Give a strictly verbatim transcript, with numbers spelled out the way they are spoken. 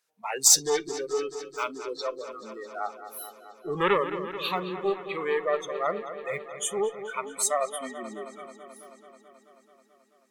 말씀의 은혜를 나누고자 원합니다. 오늘은 한국 교회가 정한 맥주 감사 주일입니다.